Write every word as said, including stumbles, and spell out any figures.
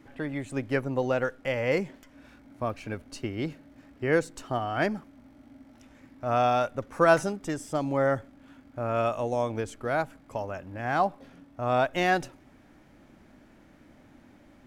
We're usually given the letter a, function of t. Here's time. Uh, the present is somewhere uh, along this graph. Call that now. Uh, and